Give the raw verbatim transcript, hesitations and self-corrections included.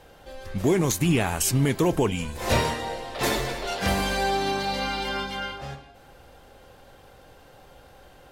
Buenos días, Metrópoli.